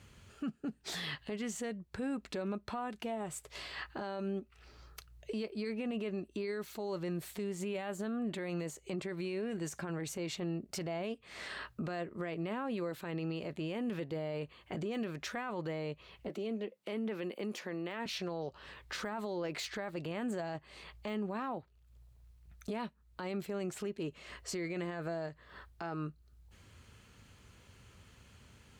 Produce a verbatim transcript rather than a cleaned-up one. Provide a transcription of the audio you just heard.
I just said pooped on my podcast. Um, you're going to get an earful of enthusiasm during this interview, this conversation today. But right now you are finding me at the end of a day, at the end of a travel day, at the end, end of an international travel extravaganza. And wow, yeah, I am feeling sleepy. So you're going to have a... um.